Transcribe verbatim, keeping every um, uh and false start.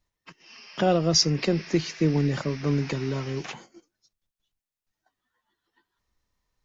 Qqareɣ-asen kan tiktiwin ixelḍen deg allaɣ-iw.